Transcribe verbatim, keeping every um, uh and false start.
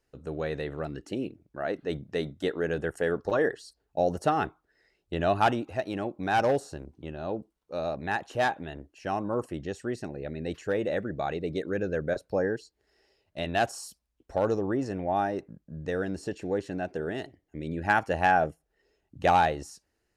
of the way they've run the team, right? They they get rid of their favorite players all the time. You know, how do you, you know, Matt Olson, you know, uh, Matt Chapman, Sean Murphy just recently. I mean, they trade everybody. They get rid of their best players. And that's part of the reason why they're in the situation that they're in. I mean, you have to have guys